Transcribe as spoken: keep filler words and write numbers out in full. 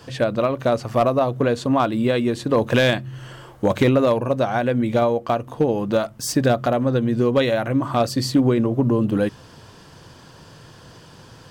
dalalka safaaradaha kule Soomaaliya iyo sidoo kale wakiilada ururada caalamiga oo qaarkood sida qaramada midoobay ay arrimahaasi si weyn ugu dhoondulay